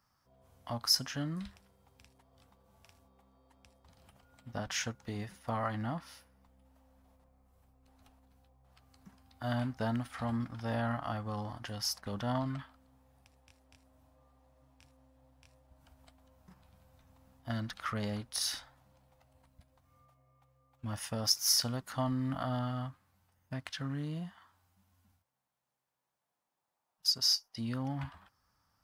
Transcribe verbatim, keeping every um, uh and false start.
oxygen. That should be far enough. And then from there I will just go down and create my first silicon uh, factory. This is steel.